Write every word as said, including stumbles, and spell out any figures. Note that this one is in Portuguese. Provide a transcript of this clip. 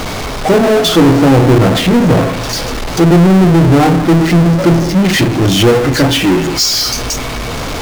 Como solução alternativa, podemos usar perfis específicos de aplicativos.